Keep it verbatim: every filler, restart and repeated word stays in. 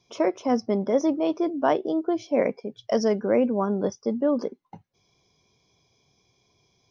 The church has been designated by English Heritage as a Grade One listed building.